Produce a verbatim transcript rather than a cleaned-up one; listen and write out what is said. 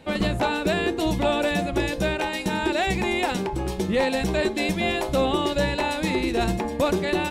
Belleza de tus flores me traen alegría y el entendimiento de la vida, porque la